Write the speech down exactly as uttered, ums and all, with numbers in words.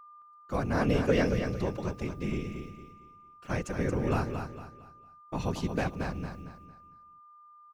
ก่อนหน้านี้ก็ยังยังตัวปกติดีใครจะไปรู้ล่ะว่าเขาคิดแบบนั้น